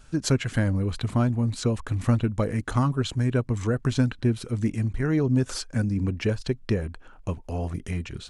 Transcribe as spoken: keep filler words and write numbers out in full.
Such a family was to find oneself confronted by a Congress made up of representatives of the imperial myths and the majestic dead of all the ages.